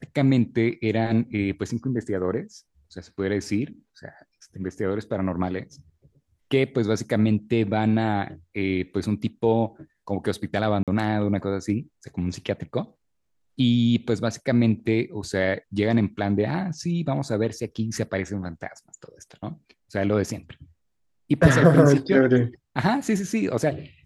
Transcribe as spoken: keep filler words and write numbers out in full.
prácticamente eran eh, pues cinco investigadores, o sea, se puede decir, o sea, este, investigadores paranormales, que pues básicamente van a eh, pues un tipo como que hospital abandonado, una cosa así, o sea, como un psiquiátrico, y pues básicamente, o sea, llegan en plan de, ah, sí, vamos a ver si aquí se aparecen fantasmas, todo esto, ¿no? O sea, lo de siempre. Y pues al principio, Chévere. ajá, sí, sí, sí, o sea,